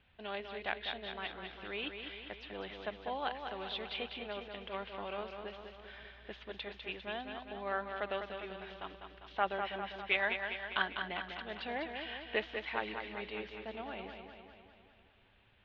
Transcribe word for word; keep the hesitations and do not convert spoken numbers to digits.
noise reduction in Lightroom three. It's really simple. So as you're taking those indoor photos this this winter season, or for those of you in the southern hemisphere um, next winter, this is how you can reduce the noise.